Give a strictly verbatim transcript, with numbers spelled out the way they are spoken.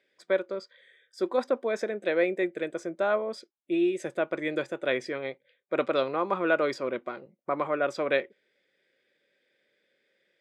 expertos. Su costo puede ser entre veinte y treinta centavos y se está perdiendo esta tradición. En... Pero perdón, no vamos a hablar hoy sobre pan. Vamos a hablar sobre